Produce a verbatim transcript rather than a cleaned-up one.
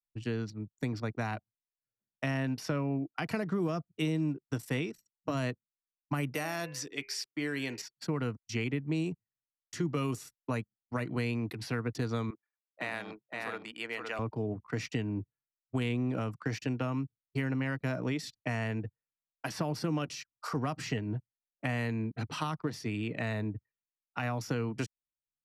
and things like that. And so I kind of grew up in the faith, but my dad's experience sort of jaded me to both like right-wing conservatism and, and sort of the evangelical Christian wing of Christendom here in America, at least. And I saw so much corruption and hypocrisy, and I also just